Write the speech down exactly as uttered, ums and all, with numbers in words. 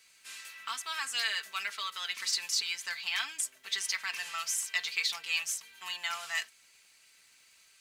Osmo has a wonderful ability for students to use their hands, which is different than most educational games. We know that